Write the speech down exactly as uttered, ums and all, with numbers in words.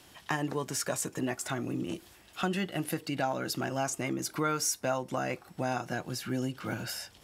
and we'll discuss it the next time we meet. one hundred fifty dollars. My last name is Gross, spelled like, wow, that was really gross.